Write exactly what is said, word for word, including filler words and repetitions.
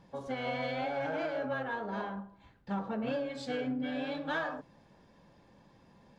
Sever Allah, takım işinin